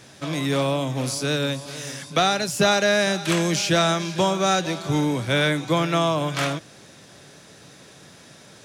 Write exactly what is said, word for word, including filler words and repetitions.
یا حسین بر سر دوشم بود کوه گناهم